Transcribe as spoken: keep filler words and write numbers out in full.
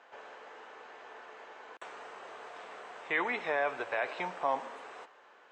Here we have the vacuum pump